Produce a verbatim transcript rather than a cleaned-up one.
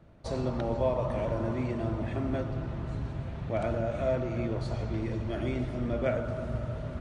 وسلم وبارك على نبينا محمد وعلى آله وصحبه أجمعين. أما بعد،